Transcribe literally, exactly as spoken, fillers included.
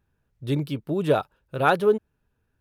जिनकी पूजा राजवंश